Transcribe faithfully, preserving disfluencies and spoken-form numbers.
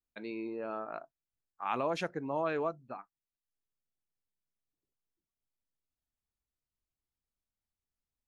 يعني آه، على وشك ان هو يودع.